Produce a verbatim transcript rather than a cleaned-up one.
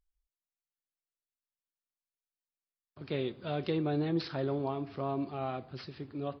Okay, again, my name is Hailong Wang from uh, Pacific North.